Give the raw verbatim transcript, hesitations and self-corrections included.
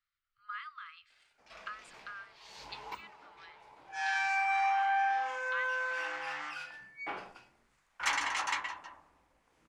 my life as an Indian woman.